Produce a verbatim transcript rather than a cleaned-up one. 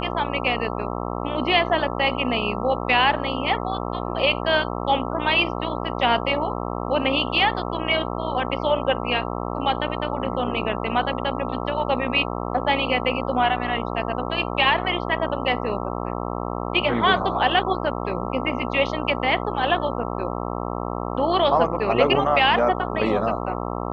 के सामने कह देते हो। मुझे ऐसा लगता है कि नहीं, वो प्यार नहीं है, वो तुम एक कॉम्प्रोमाइज जो उससे चाहते हो वो नहीं किया, तो तुमने उसको डिसोन कर दिया। तो माता पिता को डिसोन नहीं करते, माता पिता अपने बच्चों को कभी भी ऐसा नहीं कहते कि तुम्हारा मेरा रिश्ता खत्म। तो एक प्यार में रिश्ता खत्म कैसे हो सकता है? ठीक है, हाँ बिल्कुल तुम हाँ। अलग हो सकते हो, किसी सिचुएशन के तहत तुम अलग हो सकते हो, दूर हो हाँ सकते मतलब हो, अलग लेकिन वो होना प्यार यार खत्म नहीं वही है हो ना, सकता।